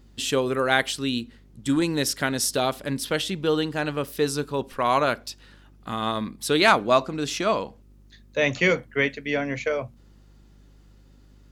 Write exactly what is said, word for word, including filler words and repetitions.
show that are actually doing this kind of stuff, and especially building kind of a physical product. Um, so yeah, welcome to the show. Thank you. Great to be on your show.